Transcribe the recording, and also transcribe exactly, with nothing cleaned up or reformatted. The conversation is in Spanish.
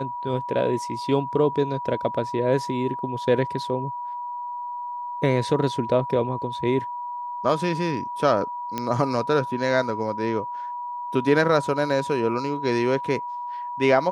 nuestra decisión propia, nuestra capacidad de decidir como seres que somos en esos resultados que vamos a conseguir. No, sí, sí, o sea, no, no te lo estoy negando, como te digo. Tú tienes razón en eso, yo lo único que digo es que, digamos,